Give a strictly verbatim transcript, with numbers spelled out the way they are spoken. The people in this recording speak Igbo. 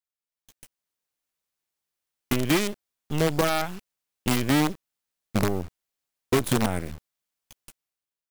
Iri mụbaa iri bụ otu narị.